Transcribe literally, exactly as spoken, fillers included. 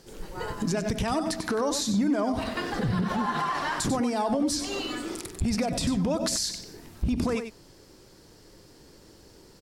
Is that the count? Girls, you know. twenty albums. He's got two books. He played